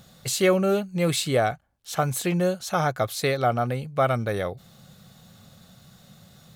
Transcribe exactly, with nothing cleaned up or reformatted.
एसेयावनो नेवसिया सानस्त्रिनो साहा कापसे लानानै बारान्दायाव